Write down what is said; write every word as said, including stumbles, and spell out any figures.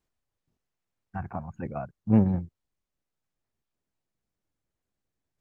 なる可能性がある。うんうん。